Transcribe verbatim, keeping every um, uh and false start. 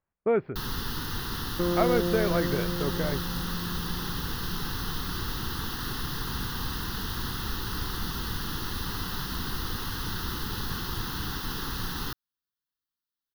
Listen, I'm going to say it like this, okay?